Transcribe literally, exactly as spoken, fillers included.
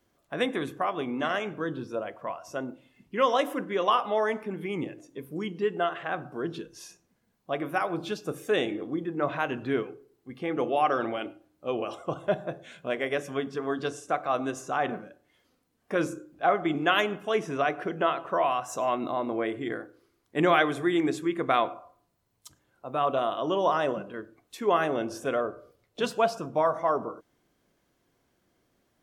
I think there's probably nine bridges that I cross. And, you know, life would be a lot more inconvenient if we did not have bridges. Like if that was just a thing that we didn't know how to do. We came to water and went, oh, well, like I guess we're just stuck on this side of it. Because that would be nine places I could not cross on, on the way here. And, you know, I was reading this week about, about uh, a little island or two islands that are just west of Bar Harbor.